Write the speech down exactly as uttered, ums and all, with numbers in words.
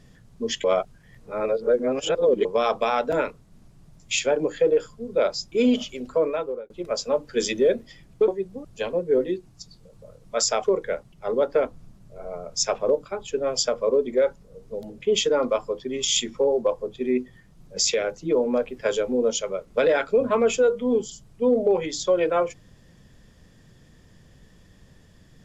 مشکل از بیانش نداری و بعدا کشور ما خیلی خورد است. هیچ امکان ندارد که مثلا پرزیدنت کووید بود جناب عالی با سفر کرد. البته سفرها قطع شدن، سفرها دیگر ممکن شدن به خاطر شفا و به خاطر سیاحتی عامه که تجمع نشود. ولی اکنون همه شده دو دو ماه سال نو